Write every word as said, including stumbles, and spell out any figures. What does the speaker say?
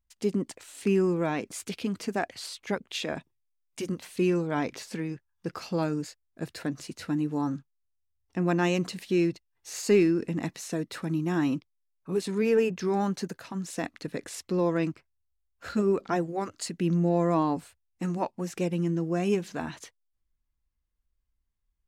didn't feel right. Sticking to that structure didn't feel right through the close of twenty twenty-one. And when I interviewed Sue in episode twenty-nine, I was really drawn to the concept of exploring who I want to be more of and what was getting in the way of that.